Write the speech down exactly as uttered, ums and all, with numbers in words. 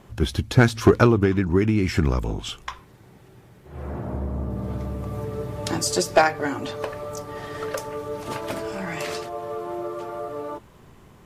is to test for elevated radiation levels. That's just background.